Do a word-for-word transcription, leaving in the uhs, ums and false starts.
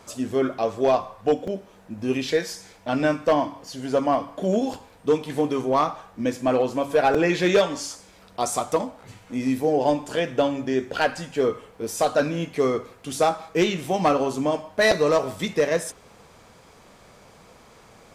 qui veulent avoir beaucoup de richesses en un temps suffisamment court, donc ils vont devoir, mais malheureusement, faire allégeance à Satan. Ils vont rentrer dans des pratiques euh, sataniques, euh, tout ça, et ils vont malheureusement perdre leur vie terrestre.